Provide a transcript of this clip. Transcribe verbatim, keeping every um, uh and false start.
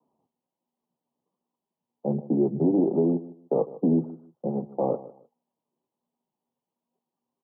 And he immediately felt peace in his heart.